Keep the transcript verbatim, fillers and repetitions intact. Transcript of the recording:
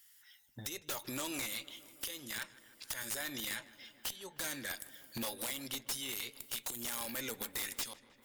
Dit dok nonge Kenya, Tanzania ki Uganda ma weng gitye i kunyango me lobo del col.